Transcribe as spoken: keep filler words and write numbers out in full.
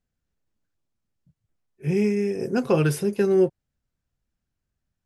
えー、なんかあれ最近あの、